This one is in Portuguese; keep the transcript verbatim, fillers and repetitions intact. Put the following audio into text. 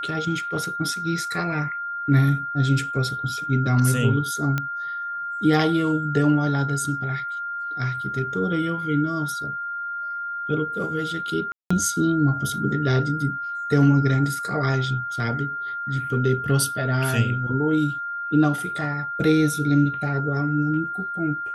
que a gente possa conseguir escalar, né? A gente possa conseguir dar uma Sim. evolução. E aí eu dei uma olhada assim para a arquitetura e eu vi, nossa, pelo que eu vejo aqui, tem sim uma possibilidade de ter uma grande escalagem, sabe? De poder prosperar, Sim. evoluir e não ficar preso, limitado a um único ponto.